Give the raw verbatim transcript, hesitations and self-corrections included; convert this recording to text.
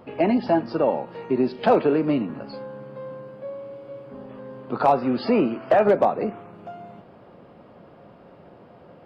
any sense at all. It is totally meaningless. Because you see everybody